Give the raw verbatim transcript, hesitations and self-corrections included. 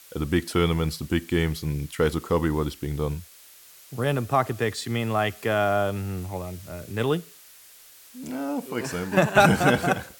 at the big tournaments, the big games, and try to copy what is being done. Random pocket picks? You mean like, um, hold on, uh, Nidalee? No, for example.